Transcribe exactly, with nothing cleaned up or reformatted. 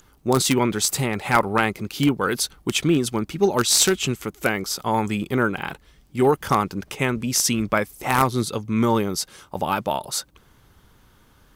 Once you understand how to rank in keywords, which means when people are searching for things on the internet, your content can be seen by thousands of millions of eyeballs.